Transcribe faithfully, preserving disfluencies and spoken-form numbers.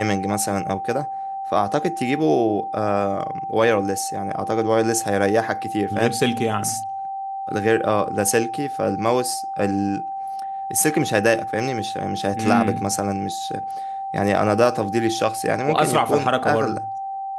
جيمنج مثلا او كده، فاعتقد تجيبه وايرلس. يعني اعتقد وايرلس هيريحك كتير، من غير فاهم؟ سلك يعني. بس غير اه لاسلكي، فالماوس ال... السلك مش هيضايقك، فاهمني؟ مش مش هيتلعبك امم. مثلا، مش يعني. انا ده تفضيلي الشخصي، يعني ممكن واسرع في يكون الحركة اغلى. برضه.